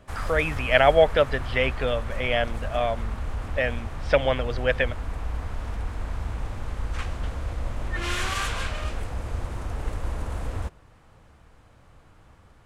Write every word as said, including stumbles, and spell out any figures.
crazy. And I walked up to Jacob and um, and someone that was with him.